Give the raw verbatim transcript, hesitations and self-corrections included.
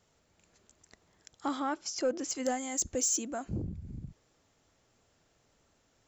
ага все до свидания спасибо